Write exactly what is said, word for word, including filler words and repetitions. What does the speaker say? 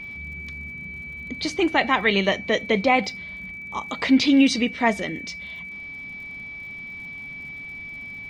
just things like that, really, that, that the dead continue to be present.